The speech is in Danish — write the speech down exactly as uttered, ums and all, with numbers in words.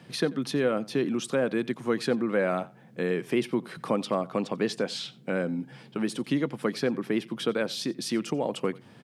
Eksempel til at, til at illustrere det, det kunne for eksempel være øh, Facebook kontra, kontra Vestas. Um, så hvis du kigger på for eksempel Facebook, så er deres C O to aftryk